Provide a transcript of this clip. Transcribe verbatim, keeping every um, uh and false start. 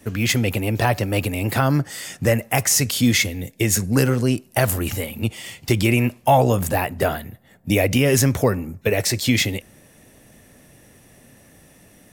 contribution, make an impact, and make an income, then execution is literally everything to getting all of that done. The idea is important, but execution